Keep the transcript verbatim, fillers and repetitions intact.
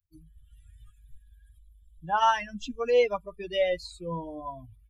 Dai, non ci voleva proprio adesso.